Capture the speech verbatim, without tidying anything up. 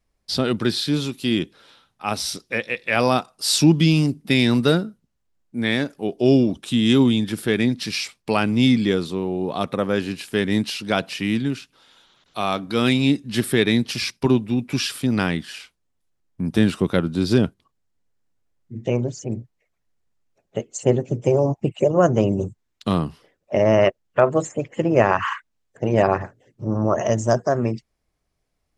Só- Eu preciso que as- é- é- ela subentenda, né? Ou, ou que eu, em diferentes planilhas ou através de diferentes gatilhos, ah, ganhe diferentes produtos finais. Entende o que eu quero dizer? Entendo sim. Te- Sendo que tem um pequeno adendo. Ah, É, para você criar, criar uma, exatamente.